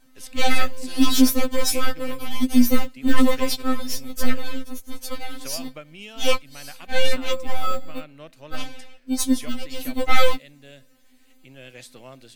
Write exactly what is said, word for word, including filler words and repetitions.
Es gibt Sätze, die Begegnungen, die uns prägen und bleiben. So auch bei mir in meiner Abi-Zeit in Alkmaar, Nordholland, jobbte ich am Wochenende in einem Restaurant des